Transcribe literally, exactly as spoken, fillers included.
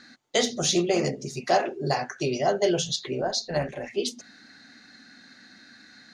es posible identificar la actividad de los escribas en el registro.